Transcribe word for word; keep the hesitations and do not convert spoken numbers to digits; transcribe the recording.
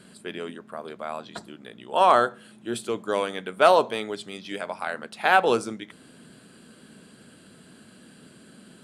this video you're probably a biology student, and you are, you're still growing and developing, which means you have a higher metabolism because